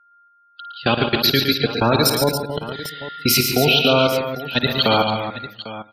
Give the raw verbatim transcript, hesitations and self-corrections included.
Ich habe bezüglich der Tagesordnung, die Sie vorschlagen, eine Frage.